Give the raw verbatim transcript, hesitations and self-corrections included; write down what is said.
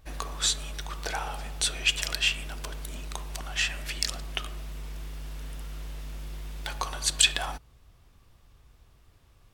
kousnítku trávy, co ještě leží na potníku po našem výletu. Nakonec přidám